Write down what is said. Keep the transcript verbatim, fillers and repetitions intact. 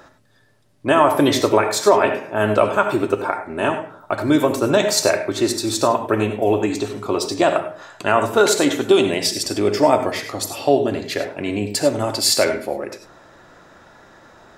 Now I've finished the black stripe and I'm happy with the pattern now, I can move on to the next step, which is to start bringing all of these different colours together. Now the first stage for doing this is to do a dry brush across the whole miniature, and you need Terminatus stone for it.